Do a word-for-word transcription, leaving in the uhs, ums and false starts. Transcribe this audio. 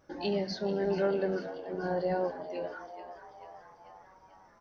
y asume el rol de madre adoptiva.